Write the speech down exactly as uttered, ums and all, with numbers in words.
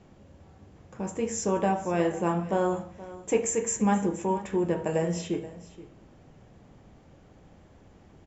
caustic soda, for example, takes six months to flow through the balance sheet.